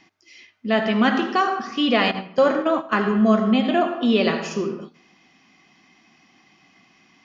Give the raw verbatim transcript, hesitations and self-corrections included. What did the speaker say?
La temática gira en torno al humor negro y el absurdo.